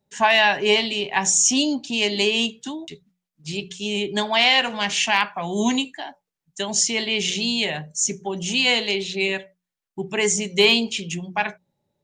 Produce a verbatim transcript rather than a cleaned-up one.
Foi ele, assim que eleito, de que não era uma chapa única, então se elegia, se podia eleger o presidente de um partido,